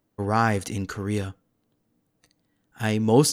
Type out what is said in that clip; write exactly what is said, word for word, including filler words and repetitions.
arrived in Korea. I most